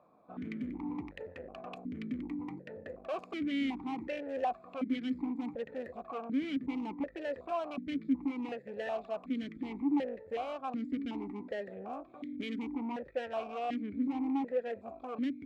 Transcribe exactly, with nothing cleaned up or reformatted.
Aussi, rappelle la Fédération centrafricaine du Congo et que la population en effet quitter leur village après la trêve humanitaire annoncée par les États-Unis. Il recommande par ailleurs au gouvernement d'éradiquer